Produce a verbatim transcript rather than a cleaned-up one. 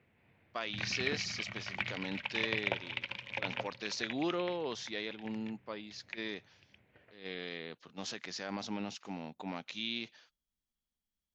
países, específicamente el transporte es seguro, o si hay algún país que, eh, pues no sé, que sea más o menos como, como aquí,